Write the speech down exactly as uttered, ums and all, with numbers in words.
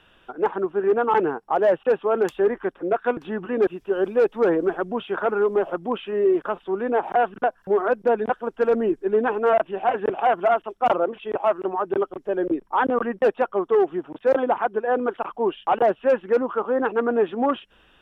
نحن في غنى عنها، على اساس وان شركه النقل تجيب لنا في تعليات وهي ما يحبوش يخرجوا ما يحبوش يخصوا لنا حافله معده لنقل التلاميذ، اللي نحن في حاجه لحافله راس القاره مش حافله معده لنقل التلاميذ. عندنا وليدات يقروا تو في فوسان الى حد الان ما التحقوش، على اساس قالوا لك اخويا نحن ما نجموش